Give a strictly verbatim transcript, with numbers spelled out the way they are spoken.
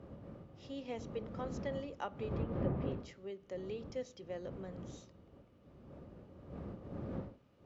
He has been constantly updating the page with the latest developments.